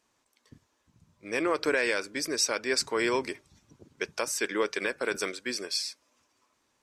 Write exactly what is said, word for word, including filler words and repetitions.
Nenoturējās biznesā diez ko ilgi, bet tas ir ļoti neparedzams bizness.